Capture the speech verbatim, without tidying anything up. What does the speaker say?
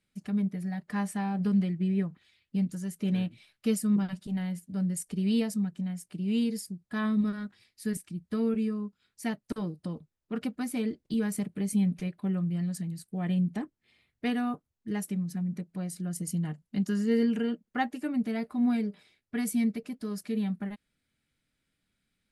básicamente es la casa donde él vivió. Y entonces tiene Sí. que su máquina es donde escribía, su máquina de escribir, su cama, su escritorio, o sea, todo, todo. Porque pues él iba a ser presidente de Colombia en los años cuarenta, pero lastimosamente pues lo asesinaron. Entonces él re- prácticamente era como el presidente que todos querían para